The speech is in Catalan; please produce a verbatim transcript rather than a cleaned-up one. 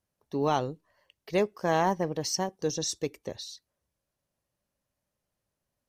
actual creu que ha d'abraçar dos aspectes.